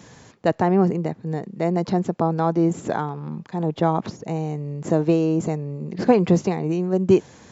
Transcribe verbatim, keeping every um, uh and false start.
the timing was indefinite. Then I chanced upon all these um kind of jobs and surveys, and it's quite interesting. I even did